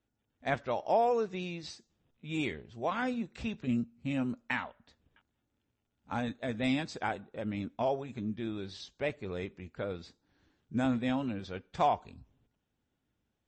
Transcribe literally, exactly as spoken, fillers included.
After all of these years, why are you keeping him out? I, I, the answer, I, I mean, all we can do is speculate because none of the owners are talking.